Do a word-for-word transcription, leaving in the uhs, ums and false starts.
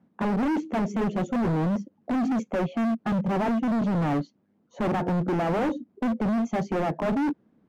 Alguns dels seus assoliments consisteixen en treballs originals sobre compiladors, optimització de codi